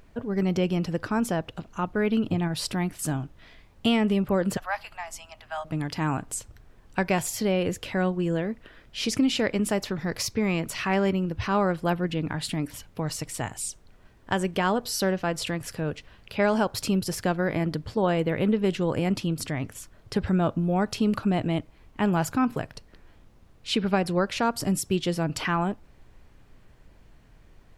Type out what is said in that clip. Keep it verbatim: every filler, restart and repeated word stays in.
We're going to dig into the concept of operating in our strength zone and the importance of recognizing and developing our talents. Our guest today is Carol Wheeler. She's going to share insights from her experience highlighting the power of leveraging our strengths for success. As a Gallup certified strengths coach, Carol helps teams discover and deploy their individual and team strengths to promote more team commitment and less conflict. She provides workshops and speeches on talent,